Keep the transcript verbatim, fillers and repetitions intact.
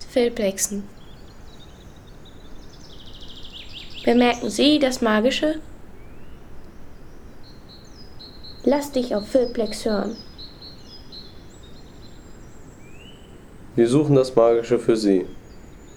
Verflixen. Bemerken Sie das Magische? Lass dich auf Verflex hören. Wir suchen das Magische für Sie.